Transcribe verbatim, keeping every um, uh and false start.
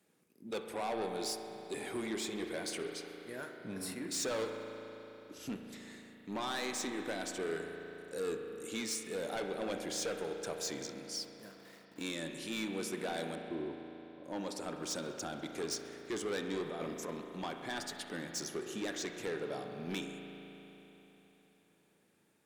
The problem is who your senior pastor is. Yeah, that's mm-hmm. huge. So, my senior pastor, uh, he's, uh, I, I went through several tough seasons. Yeah. And he was the guy I went through almost one hundred percent of the time, because here's what I knew about him from my past experiences, but he actually cared about me.